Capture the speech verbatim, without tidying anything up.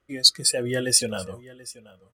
es que se había lesionado.